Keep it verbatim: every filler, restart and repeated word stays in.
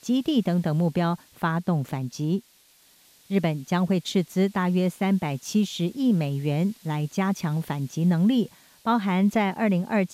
基地等等目标发动反击。日本将会斥资大约三百七十亿美元来加强反击能力，包含在二零二七